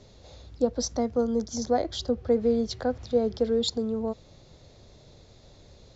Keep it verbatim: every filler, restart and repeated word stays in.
Я поставила на дизлайк чтобы проверить как ты реагируешь на него